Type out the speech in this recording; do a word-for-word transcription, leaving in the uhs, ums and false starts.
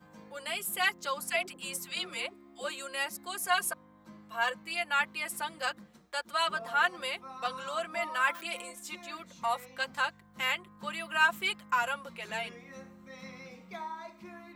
उन्नीस सए चौसठ ईस्वी में ओ यूनेस्को सँ भारतीय नाट्य संघक तत्वावधान में बंगलौर में नाट्य institute of Kathak and choreographic आरंभ केलनि।